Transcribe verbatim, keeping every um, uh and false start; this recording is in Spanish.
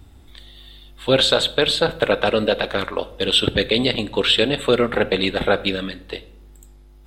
Fuerzas persas trataron de atacarlo, pero sus pequeñas incursiones fueron repelidas rápidamente.